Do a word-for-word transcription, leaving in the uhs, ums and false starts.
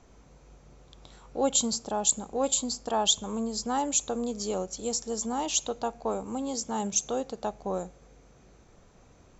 очень страшно очень страшно мы не знаем что мне делать если знаешь что такое мы не знаем что это такое